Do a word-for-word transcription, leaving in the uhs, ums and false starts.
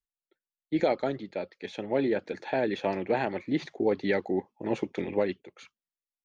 Iga kandidaat, kes on valijatelt hääli saanud vähemalt lihtkvoodi jagu, on osutunud valituks.